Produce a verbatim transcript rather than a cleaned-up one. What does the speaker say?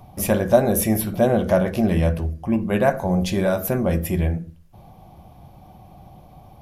Ofizialetan ezin zuten elkarrekin lehiatu, klub bera kontsideratzen baitziren.